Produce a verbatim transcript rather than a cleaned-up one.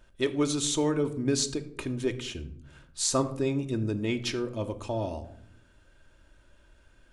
It was a sort of mystic conviction, something in the nature of a call.